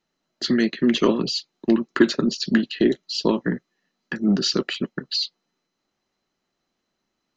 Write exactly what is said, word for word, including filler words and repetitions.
To make him jealous, Luke pretends to be Kate, his lover, and the deception works.